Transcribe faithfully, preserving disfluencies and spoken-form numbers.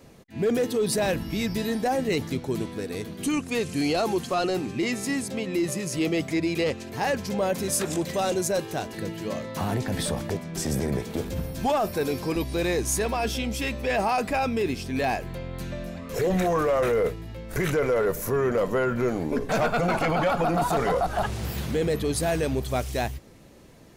Mehmet Özer birbirinden renkli konukları, Türk ve dünya mutfağının leziz mi leziz yemekleriyle her cumartesi mutfağınıza tat katıyor. Harika bir sohbet sizleri bekliyor. Bu haftanın konukları Sema Şimşek ve Hakan Meriçliler. Hamurları, pideleri fırına verdin mi? Çapkınlık yapıp yapmadığını soruyor. Mehmet Özer'le mutfakta